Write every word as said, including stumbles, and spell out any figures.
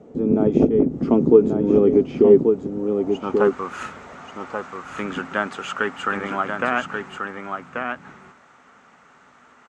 In nice shape. Trunklets in really good shape. Trunklets in really good shape. No type of, no type of things or dents or scrapes or anything like that. Scrapes or anything like that.